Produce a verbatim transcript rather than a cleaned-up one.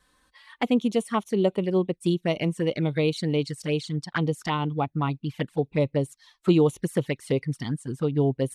I think you just have to look a little bit deeper into the immigration legislation to understand what might be fit for purpose for your specific circumstances or your business.